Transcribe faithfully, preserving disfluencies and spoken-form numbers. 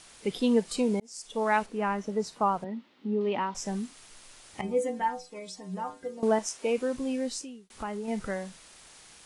The king of Tunis tore out the eyes of his father, Muley Assem, and his ambassadors have not been the less favorably received by the emperor.